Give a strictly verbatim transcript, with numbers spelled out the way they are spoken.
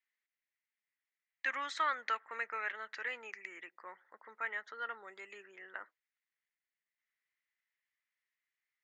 Druso andò come governatore in Illirico, accompagnato dalla moglie Livilla.